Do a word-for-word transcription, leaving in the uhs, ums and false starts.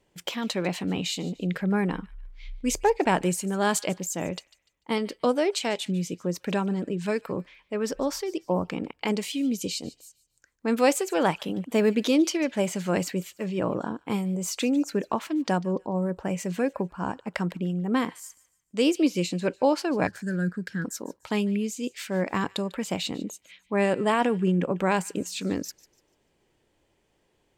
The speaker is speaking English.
of Counter-Reformation in Cremona. We spoke about this in the last episode, and although church music was predominantly vocal, there was also the organ and a few musicians. When voices were lacking, they would begin to replace a voice with a viola, and the strings would often double or replace a vocal part accompanying the Mass. These musicians would also work for the local council, playing music for outdoor processions, where louder wind or brass instruments